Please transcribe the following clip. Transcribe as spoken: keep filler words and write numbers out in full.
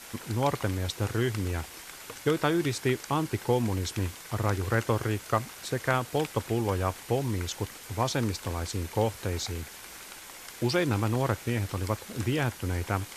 nuorten miesten ryhmiä, joita yhdisti antikommunismi, raju retoriikka sekä polttopullo- ja pommi-iskut vasemmistolaisiin kohteisiin. Usein nämä nuoret miehet olivat viehättyneitä